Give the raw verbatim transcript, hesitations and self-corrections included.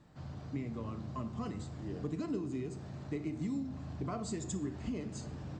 men go un unpunished. Yeah. But the good news is that if you, the Bible says to repent